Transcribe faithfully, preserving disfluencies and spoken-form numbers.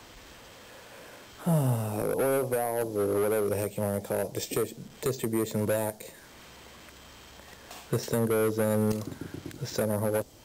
uh, oil valve, or whatever the heck you want to call it, distri distribution back. This thing goes in the center hole.